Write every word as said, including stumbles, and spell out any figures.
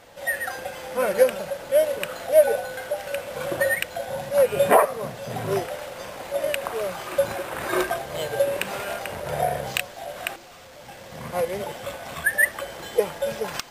Ha, dia dia dia. Dia dia. Dia dia. Ha, dia. Ya, ya.